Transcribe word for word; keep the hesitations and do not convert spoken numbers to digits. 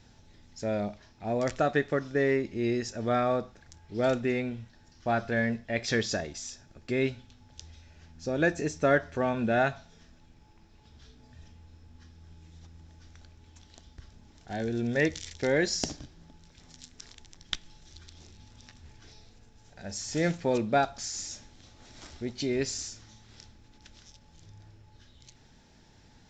So our topic for today is about welding pattern exercise. Okay, so let's start from the I will make first a simple box, which is